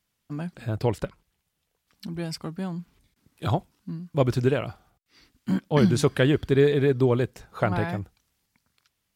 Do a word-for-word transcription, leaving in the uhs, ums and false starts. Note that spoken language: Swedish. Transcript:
Eh, tolfte. Det blir en skorpion. Jaha, mm. Vad betyder det då? Oj, du suckar djupt. Är det, är det dåligt stjärntecken?